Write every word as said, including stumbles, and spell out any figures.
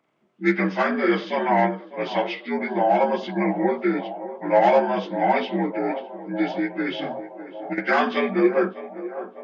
We can find the S N R by substituting the R M S signal voltage and R M S noise voltage in this equation. We cancel delta